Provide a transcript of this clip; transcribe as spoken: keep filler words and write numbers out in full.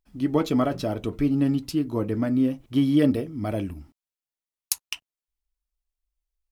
gi boche marachar to piny ne nitie gode manie gi yiende maralum.